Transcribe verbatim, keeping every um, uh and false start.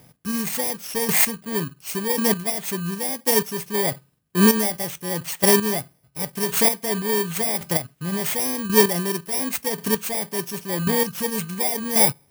пятьдесят шесть секунд. Сегодня двадцать девятое число. У меня, так сказать, в стране. А тридцатое будет завтра. Но на самом деле американское тридцатое число будет через два дня.